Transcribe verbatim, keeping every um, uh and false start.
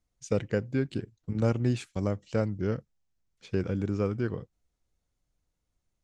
Serkan diyor ki bunlar ne iş falan filan diyor. Şey Ali Rıza da diyor ki